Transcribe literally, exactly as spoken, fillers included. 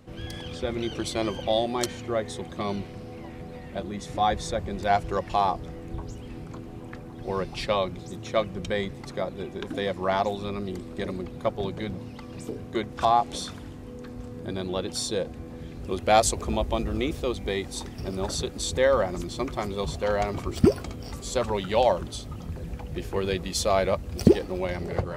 seventy percent of all my strikes will come at least five seconds after a pop or a chug. You chug the bait. It's got, if they have rattles in them, you get them a couple of good, good pops, and then let it sit. Those bass will come up underneath those baits, and they'll sit and stare at them. And sometimes they'll stare at them for several yards before they decide, oh, it's getting away, I'm going to grab it.